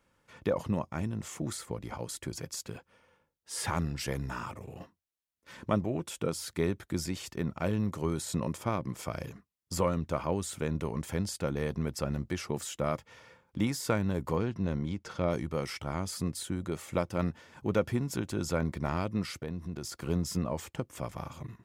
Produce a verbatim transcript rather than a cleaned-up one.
der auch nur einen Fuß vor die Haustür setzte. San Gennaro. Man bot das Gelbgesicht in allen Größen und Farben feil, säumte Hauswände und Fensterläden mit seinem Bischofsstab, ließ seine goldene Mitra über Straßenzüge flattern oder pinselte sein gnadenspendendes Grinsen auf Töpferwaren.